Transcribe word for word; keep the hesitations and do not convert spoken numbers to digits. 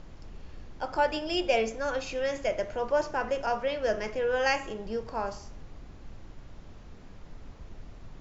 Accordingly, there is no assurance that the proposed public offering will materialise in due course.